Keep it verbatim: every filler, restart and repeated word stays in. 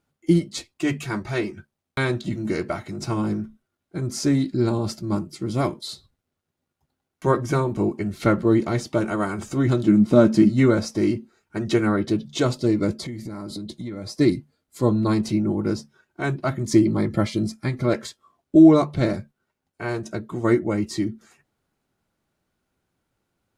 each gig campaign. And you can go back in time and see last month's results. For example, in February, I spent around three hundred thirty U S D and generated just over two thousand U S D from nineteen orders. And I can see my impressions and clicks all up here. And a great way to